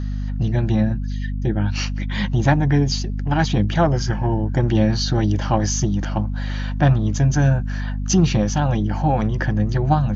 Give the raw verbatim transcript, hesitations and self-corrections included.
你跟别人，对吧？你在那个拉选票的时候跟别人说一套是一套，但你真正竞选上了以后，你可能就忘了